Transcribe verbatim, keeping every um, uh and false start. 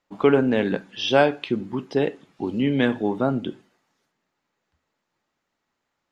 Colonel Jacques Boutet au numéro vingt-deux